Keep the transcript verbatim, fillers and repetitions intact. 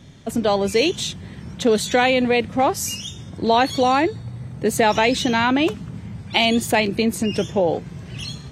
one thousand dollars each to Australian Red Cross, Lifeline, the Salvation Army and Saint Vincent de Paul.